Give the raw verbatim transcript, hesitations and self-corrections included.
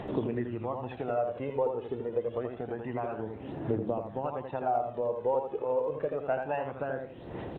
को मिली थी, बहुत मुश्किल नज़ारा थी, बहुत मुश्किल में लेकिन बड़ी स्टेबिलिटी ला बहुत बहुत अच्छा लगा, बहुत उनका जो फैसला है मतलब